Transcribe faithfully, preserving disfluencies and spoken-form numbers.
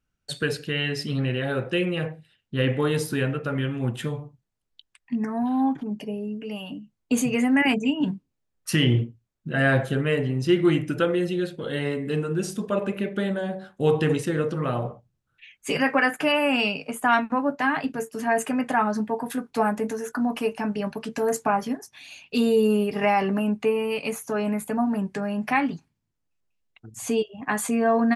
después que es ingeniería geotecnia y ahí voy estudiando también mucho. No, qué increíble. ¿Y sigues en Medellín? Sí, eh, aquí en Medellín sigo y tú también sigues, por- eh, ¿en dónde es tu parte? Qué pena, o te fuiste del otro lado. Sí, recuerdas que estaba en Bogotá y pues tú sabes que mi trabajo es un poco fluctuante, entonces como que cambié un poquito de espacios y realmente estoy en este momento en Cali. Sí, ha sido una